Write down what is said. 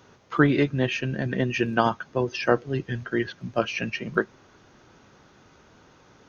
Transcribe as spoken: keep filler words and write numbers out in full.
Pre-ignition and engine knock both sharply increase combustion chamber.